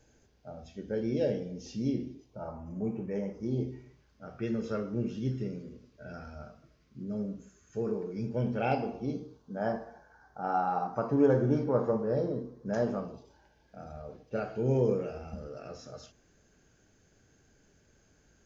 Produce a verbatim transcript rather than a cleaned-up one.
A secretaria em si está muito bem aqui, apenas alguns itens uh, não foram encontrados aqui, né? A patrulha agrícola também, né, João? Uh, o trator, uh, as, as